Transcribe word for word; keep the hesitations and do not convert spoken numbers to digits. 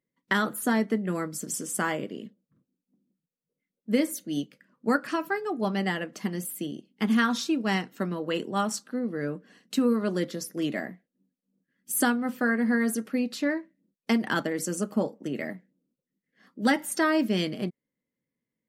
outside the norms of society. This week, we're covering a woman out of Tennessee and how she went from a weight loss guru to a religious leader. Some refer to her as a preacher and others as a cult leader. Let's dive in and